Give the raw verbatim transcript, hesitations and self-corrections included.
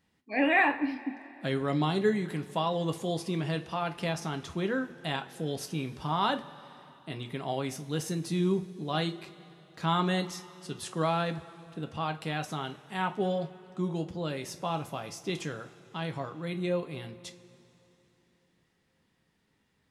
Where they're at. A reminder, you can follow the Full Steam Ahead podcast on Twitter at Full Steam Pod, and you can always listen to, like, comment, subscribe to the podcast on Apple, Google Play, Spotify, Stitcher, iHeartRadio, and